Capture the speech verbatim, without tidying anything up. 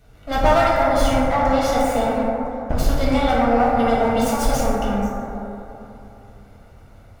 La parole est à Monsieur André Chassaigne pour soutenir l'amendement numéro huit cent soixante-quinze.